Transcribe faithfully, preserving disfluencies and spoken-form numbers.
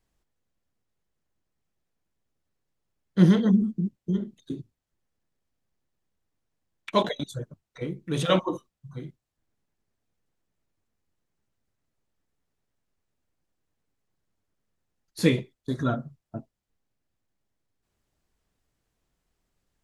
Ujú, ujú, ujú, sí. Ok, exacto, ok. Lo hicieron por... ok. Sí, sí, claro.